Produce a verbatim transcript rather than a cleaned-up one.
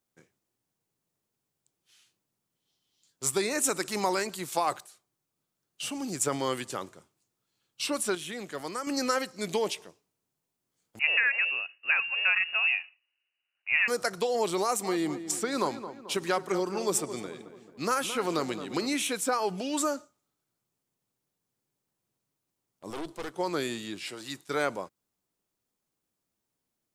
Здається, такий маленький факт. Що мені ця моавітянка? Що ця жінка? Вона мені навіть не дочка. Вона так довго жила з моїм сином, щоб я пригорнулася до неї. Нащо вона мені? Мені ще ця обуза? Але Рут переконує її, що їй треба